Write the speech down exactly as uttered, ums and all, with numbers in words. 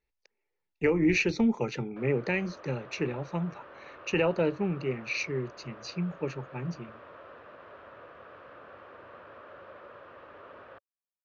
由于是综合症，没有单一的治疗方法，治疗的重点是减轻或是缓解